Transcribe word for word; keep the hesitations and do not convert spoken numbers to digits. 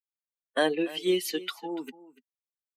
Un levier se trouve